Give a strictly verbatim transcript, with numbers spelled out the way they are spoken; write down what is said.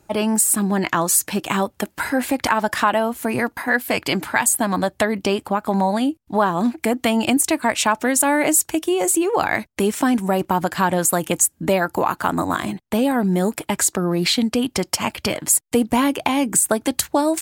letting someone else pick out the perfect avocado for your perfect impress them on the third date guacamole? Well, good thing Instacart shoppers are as picky as you are. They find ripe avocados like it's their guac on the line. They are milk expiration date detectives. They bag eggs like the twelve